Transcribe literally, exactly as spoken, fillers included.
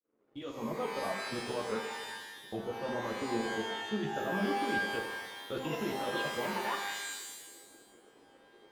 Io sono da braccio, corre con questo nome su Twitch, la mano Twitch, per su Twitch,